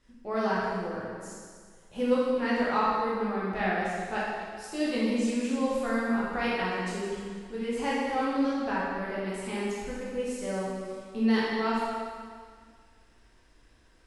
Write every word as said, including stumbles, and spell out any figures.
or lack of words. He looked neither awkward nor embarrassed, but stood in his usual firm, upright attitude, with his head thrown a little backward and his hands perfectly still, in that rough,